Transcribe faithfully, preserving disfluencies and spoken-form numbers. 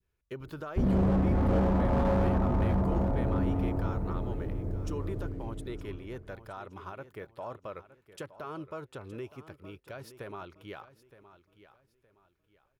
ابتدائی یورپی کوہ پیما نے اپنے کوہ پیمائی کے کارناموں میں چوٹی تک پہنچنے کے لیے درکار مہارت کے طور پر چٹان پر چڑھنے کی تکنیک کا استعمال کیا۔